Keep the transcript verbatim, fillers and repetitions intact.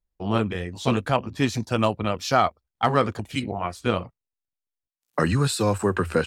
Monday. So the competition couldn't open up shop. I'd rather compete with myself. Are you a software professional